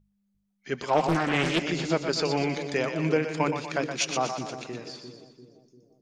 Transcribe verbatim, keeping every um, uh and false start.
Wir brauchen eine erhebliche Verbesserung der Umweltfreundlichkeit des Straßenverkehrs.